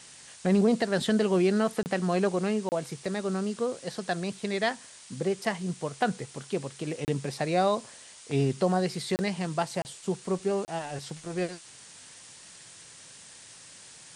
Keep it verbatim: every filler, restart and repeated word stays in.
No hay ninguna intervención del gobierno frente al modelo económico o al sistema económico. Eso también genera brechas importantes. ¿Por qué? Porque el, el empresariado eh, toma decisiones en base a sus propios, a sus propios